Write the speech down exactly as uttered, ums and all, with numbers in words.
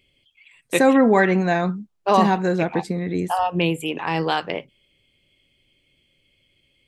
So rewarding though, oh, to have those yeah. opportunities. Amazing. I love it.